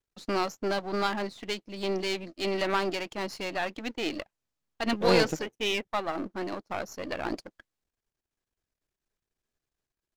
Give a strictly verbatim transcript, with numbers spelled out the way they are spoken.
aslında bunlar hani sürekli yenile, yenilemen gereken şeyler gibi değil. Hani boyası Evet. şeyi falan hani o tarz şeyler ancak.